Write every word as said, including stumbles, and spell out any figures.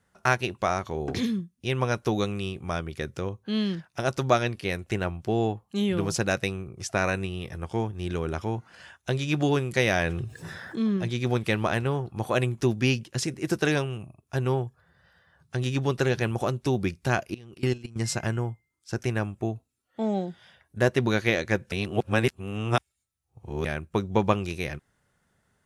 aki pa ako, yung mga tugang ni mami ka to. Mm. Ang atubangan kayan, tinampo. Doon sa dating istara ni, ano ko, ni lola ko. Ang gigibuhon kayan, mm. ang gigibuhon kayan, maano, makuaning tubig. As in, ito talagang, ano, ang gigibuhon talaga kayan, makuan tubig, ta, yung ililinya sa, ano, sa tinampo. Oh. Dati baga kaya agad, yung manit, nga, o yan, pagbabanggi kayan,